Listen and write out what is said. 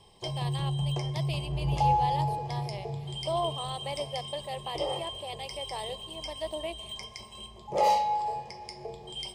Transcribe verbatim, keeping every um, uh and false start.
गाना आपने गाना तेरी मेरी ये वाला सुना है, तो हाँ मैं रिजेंबल कर पा रही हूँ कि आप कहना क्या चाह रहे हो कि ये मतलब थोड़े